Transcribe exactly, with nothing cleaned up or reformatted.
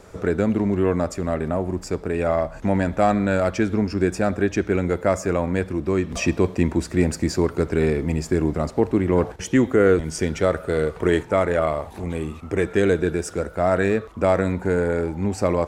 Predăm drumurilor naționale, n-au vrut să preia. Momentan, acest drum județean trece pe lângă case la un metru doi și tot timpul scriem scrisori către Ministerul Transporturilor. Știu că se încearcă proiectarea unei bretele de descărcare, dar încă nu s-a luat